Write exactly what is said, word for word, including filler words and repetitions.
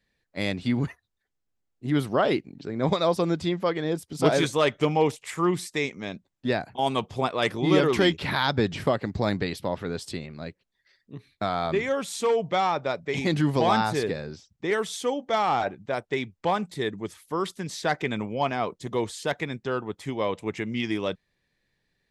And he he was right. He's like, no one else on the team fucking hits besides. Which is like the most true statement. Yeah. On the play, like you literally. Have Trey Cabbage fucking playing baseball for this team. Like, um, they are so bad that they Andrew bunted. Velasquez. They are so bad that they bunted with first and second and one out to go second and third with two outs, which immediately led.